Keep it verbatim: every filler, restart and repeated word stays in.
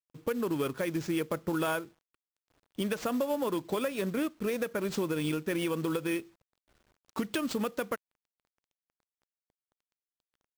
பெண் ஒருவர் கைது செய்யப்பட்டுள்ளார். இந்த சம்பவம் ஒரு கொலை என்று பிரேத பரிசோதனையில் தெரிய வந்துள்ளது. குற்றம் சுமத்தப்பட்ட